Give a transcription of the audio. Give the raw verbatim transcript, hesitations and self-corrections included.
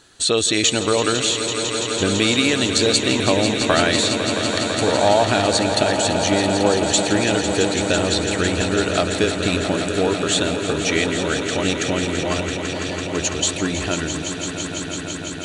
Association of Realtors. The median existing home price for all housing types in January was three hundred fifty thousand three hundred dollars, up fifteen point four percent from January twenty twenty-one, which was three hundred